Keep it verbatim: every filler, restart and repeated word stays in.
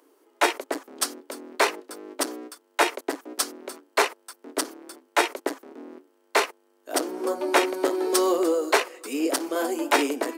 అమ్మమ్మమ్మమ్మో ఈ అమ్మాయికి